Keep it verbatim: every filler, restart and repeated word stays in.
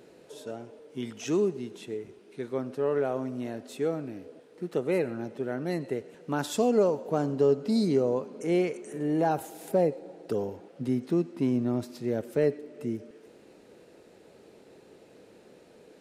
il giudice che controlla ogni azione. Tutto vero, naturalmente, ma solo quando Dio è l'affetto di tutti i nostri affetti.